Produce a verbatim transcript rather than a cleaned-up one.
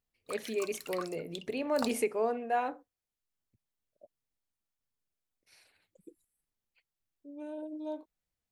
E Fili risponde, di prima o di seconda? Bella.